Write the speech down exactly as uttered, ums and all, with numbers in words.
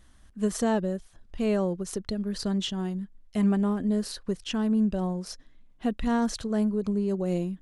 The Sabbath, pale with September sunshine and monotonous with chiming bells, had passed languidly away.